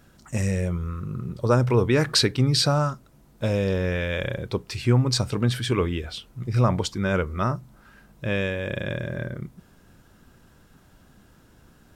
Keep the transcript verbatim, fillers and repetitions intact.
Ε, όταν η πρωτοβία ξεκίνησα ε, το πτυχίο μου της ανθρώπινης φυσιολογίας. Ήθελα να μπω στην έρευνα. Ε,